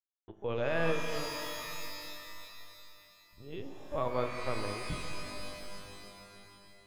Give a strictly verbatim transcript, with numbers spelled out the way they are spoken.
do colégio e só basicamente.